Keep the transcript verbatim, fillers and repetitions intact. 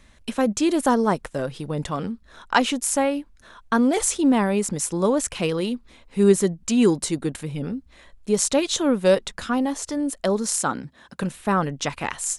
If I did as I like, though, he went on, I should say, unless he marries Miss Lois Cayley, who is a deal too good for him, the estate shall revert to Kynaston's eldest son, a confounded jackass.